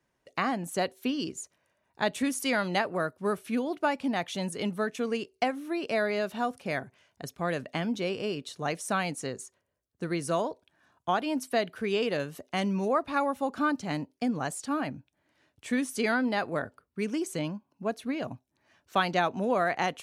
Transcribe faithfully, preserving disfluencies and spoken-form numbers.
and set fees. At Truth Serum Network, we're fueled by connections in virtually every area of healthcare as part of M J H Life Sciences. The result? Audience-fed creative and more powerful content in less time. Truth Serum Network, releasing what's real. Find out more at